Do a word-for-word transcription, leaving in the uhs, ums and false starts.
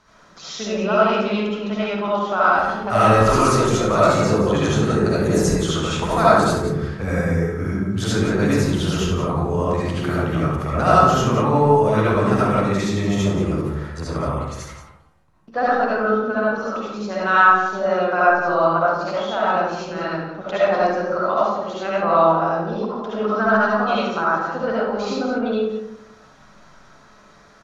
trzy miliony dziewięćdziesiąt nie poszła. Ale to chcę jeszcze bardziej założyć, że to jednak więcej trzeba się pochwalić. Że najwięcej w zeszłym roku o tych kilka milionów, prawda? W przyszłym roku, o ile pamiętam, prawie dwieście dziewięćdziesiąt milionów zebrało ministrów. Ta taka różnica oczywiście nas bardzo, bardzo cieszy, ale musimy poczekać do tego ostatecznego wyniku, który poznamy na koniec marca. Wtedy ogłosimy wynik